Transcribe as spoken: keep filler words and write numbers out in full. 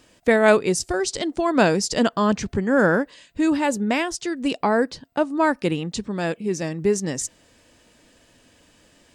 Pharaoh is first and foremost an entrepreneur who has mastered the art of marketing to promote his own business.